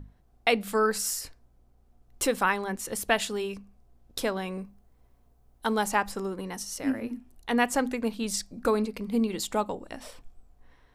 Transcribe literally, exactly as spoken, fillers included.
adverse to violence, especially killing, unless absolutely necessary. Mm-hmm. And that's something that he's going to continue to struggle with.